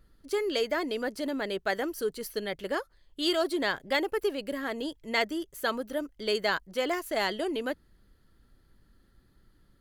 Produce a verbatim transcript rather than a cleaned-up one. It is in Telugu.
నిమజ్జన్ లేదా నిమజ్జనం అనే పదం సూచిస్తున్నట్లుగా, ఈ రోజున గణపతి విగ్రహాన్ని నది, సముద్రం లేదా జలాశయాల్లో నిమజ్జనం చేస్తారు.